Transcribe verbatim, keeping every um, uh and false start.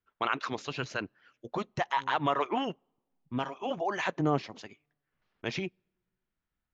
وانا عندي خمستاشر سنه، وكنت أ- أ- مرعوب، مرعوب اقول لحد ان انا اشرب سجاير. ماشي.